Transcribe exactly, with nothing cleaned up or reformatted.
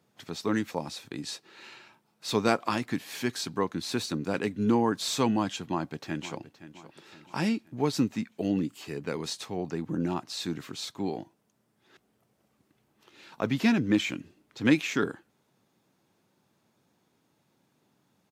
learning philosophies so that I could fix the broken system that ignored so much of my potential. My potential. I wasn't the only kid that was told they were not suited for school. I began a mission to make sure